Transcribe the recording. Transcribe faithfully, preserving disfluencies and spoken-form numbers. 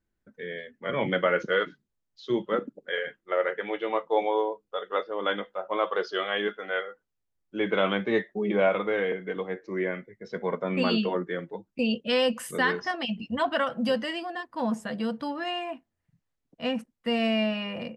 Eh, bueno, me parece súper. Eh, la verdad es que es mucho más cómodo dar clases online, no estás con la presión ahí de tener literalmente que cuidar de, de los estudiantes que se portan mal todo Sí, el tiempo. sí, Entonces, exactamente. No, pero yo te digo una cosa, yo tuve, este,